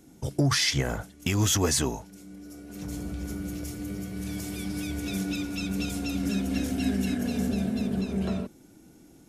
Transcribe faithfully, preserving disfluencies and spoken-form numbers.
aux chiens et aux oiseaux.